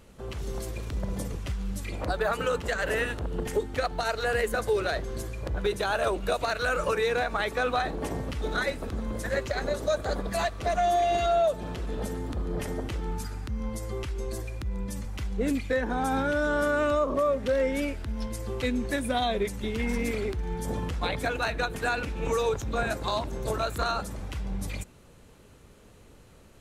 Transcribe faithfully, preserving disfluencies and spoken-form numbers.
अभी हम लोग जा रहे हैं हुक्का पार्लर, ऐसा बोला है। अभी जा रहे हैं हुक्का पार्लर और ये रहा है माइकल भाई। तो गाइस मेरे चैनल को सब्सक्राइब करो। इंतहा हो गई इंतजार की। माइकल भाई का फिलहाल मूड हो चुका है ऑफ, थोड़ा सा